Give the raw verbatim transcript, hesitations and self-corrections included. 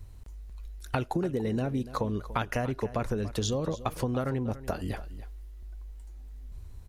Alcune delle navi con a carico parte del tesoro affondarono in battaglia.